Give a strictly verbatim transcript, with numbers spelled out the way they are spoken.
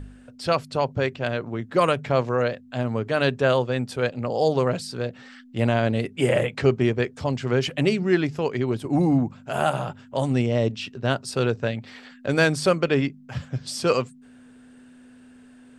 a tough topic. Uh, we've got to cover it, and we're going to delve into it and all the rest of it, you know, and it, yeah, it could be a bit controversial. And he really thought he was, ooh, ah, on the edge, that sort of thing. And then somebody sort of